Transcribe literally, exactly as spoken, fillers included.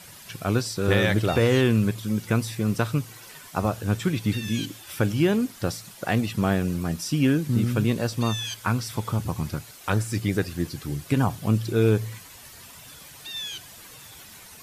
Schon alles äh, ja, ja, mit klar. Bällen, mit, mit ganz vielen Sachen. Aber natürlich, die, die verlieren, das ist eigentlich mein, mein Ziel, die mhm. verlieren erstmal Angst vor Körperkontakt. Angst, sich gegenseitig weh zu tun. Genau. Und äh,